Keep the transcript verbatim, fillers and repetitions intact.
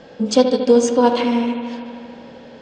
ចិត្តទទួលស្គាល់ថា